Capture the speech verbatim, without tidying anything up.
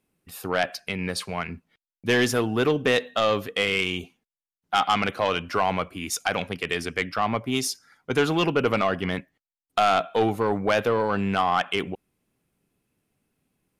threat in this one. There is a little bit of a, uh, I'm going to call it a drama piece. I don't think it is a big drama piece, but there's a little bit of an argument uh, over whether or not it was